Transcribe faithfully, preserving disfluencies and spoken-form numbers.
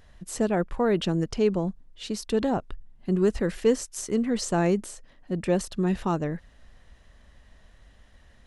set our porridge on the table, she stood up, and with her fists in her sides, addressed my father.